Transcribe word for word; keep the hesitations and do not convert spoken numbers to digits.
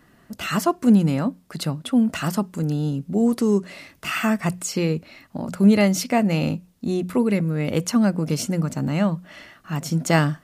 다섯 분이네요. 그죠? 총 다섯 분이 모두 다 같이 어, 동일한 시간에 이 프로그램을 애청하고 계시는 거잖아요. 아, 진짜